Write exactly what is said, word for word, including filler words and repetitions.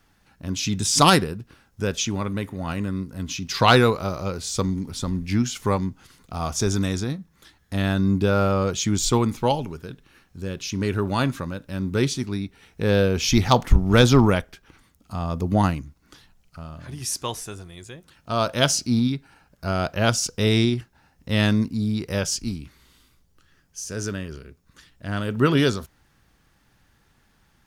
And she decided that she wanted to make wine, and, and she tried a, a, some some juice from uh, Cesanese, and uh, she was so enthralled with it that she made her wine from it, and basically uh, she helped resurrect uh, the wine. Uh, How do you spell Cesanese? Uh, S E S A N E S E. Cesanese. And it really is a